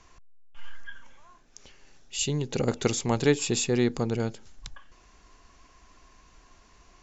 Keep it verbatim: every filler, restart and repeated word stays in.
синий трактор смотреть все серии подряд